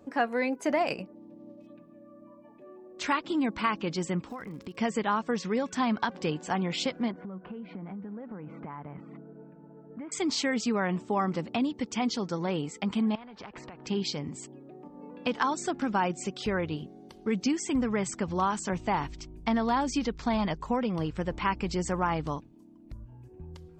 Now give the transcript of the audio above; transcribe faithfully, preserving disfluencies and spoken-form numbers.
covering today. Tracking your package is important because it offers real-time updates on your shipment location and delivery status. This ensures you are informed of any potential delays and can manage expectations. It also provides security, reducing the risk of loss or theft, and allows you to plan accordingly for the package's arrival.